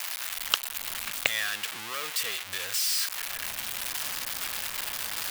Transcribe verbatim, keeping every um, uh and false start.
and rotate this